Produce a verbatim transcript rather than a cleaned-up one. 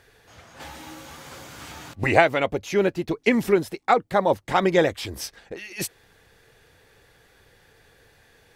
We have an opportunity to influence the outcome of coming elections.